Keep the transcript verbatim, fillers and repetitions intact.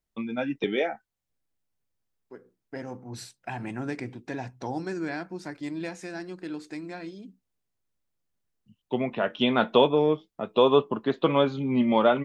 donde nadie te vea. Pues, pero pues a menos de que tú te las tomes, ¿verdad? Pues a quién le hace daño que los tenga ahí. Como que a quién, a todos, a todos, porque esto no es ni moral